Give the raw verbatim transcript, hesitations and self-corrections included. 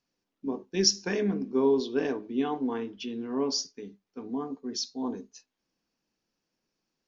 "But this payment goes well beyond my generosity," the monk responded.